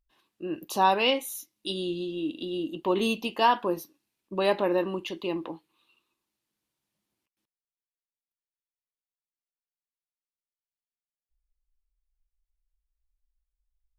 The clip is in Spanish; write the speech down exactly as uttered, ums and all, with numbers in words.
mm, ¿sabes? Y, y- y política, pues voy a perder mucho tiempo.